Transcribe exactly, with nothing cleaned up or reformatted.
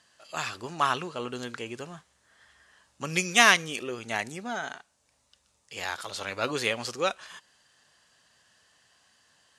Wah, gue malu kalau dengerin kayak gitu mah. Mending nyanyi lu, nyanyi mah ya kalau suaranya bagus ya, maksud gue